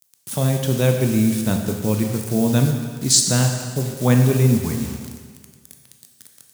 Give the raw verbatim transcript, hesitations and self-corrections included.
Tie to their belief that the body before them is that of Gwendoline Wynne.